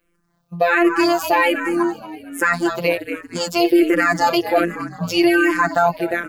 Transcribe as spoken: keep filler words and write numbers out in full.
ᱵᱟᱨᱜᱮᱞ ᱥᱟᱭ ᱯᱩᱱ ᱥᱟᱹᱦᱤᱛ ᱨᱮ ᱤᱡᱮᱵᱷᱤᱛ ᱨᱟᱡᱽᱟᱹᱨᱤ ᱠᱷᱚᱱ ᱡᱤᱨᱟᱹᱣᱮ ᱦᱟᱛᱟᱣ ᱠᱮᱫᱟ᱾